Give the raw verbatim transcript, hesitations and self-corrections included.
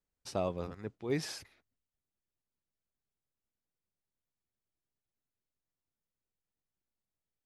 Salva. Depois,